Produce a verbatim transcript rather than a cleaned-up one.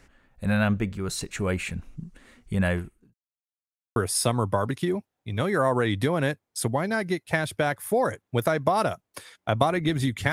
in an ambiguous situation, you know. For a summer barbecue, you know you're already doing it, so why not get cash back for it with Ibotta? Ibotta gives you cash